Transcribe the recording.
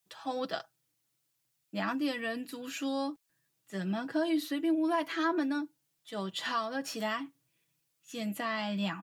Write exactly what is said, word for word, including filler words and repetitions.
偷的。两点人族说，怎么可以随便诬赖他们呢？就吵了起来。现在两